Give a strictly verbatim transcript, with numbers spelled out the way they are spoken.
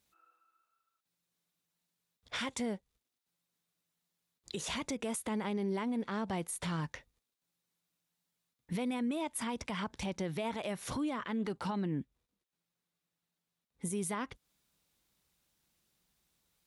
Hatte. Ich hatte gestern einen langen Arbeitstag. Wenn er mehr Zeit gehabt hätte, wäre er früher angekommen. Sie sagt,